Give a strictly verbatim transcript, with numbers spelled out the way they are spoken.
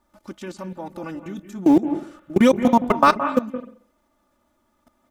구칠삼공 또는 유튜브 무료 영어법 만명